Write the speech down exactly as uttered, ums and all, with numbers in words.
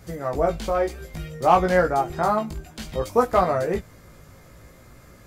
our website, robinair dot com, or click on our